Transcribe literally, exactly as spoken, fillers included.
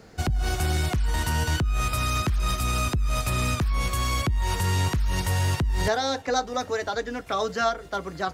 যারা খেলাধুলা করে তাদের জন্য ট্রাউজার, তারপর